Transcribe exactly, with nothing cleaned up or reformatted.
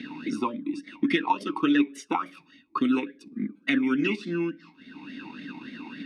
zombies. You can also collect stuff, collect ammunition,